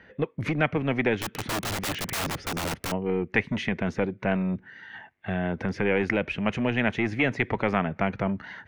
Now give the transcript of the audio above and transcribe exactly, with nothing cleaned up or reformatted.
No, na pewno widać, że tu są większe pieniądze wsadzone w to. Technicznie ten, ser, ten, ten serial jest lepszy. Znaczy może inaczej, jest więcej pokazane, tak? Tam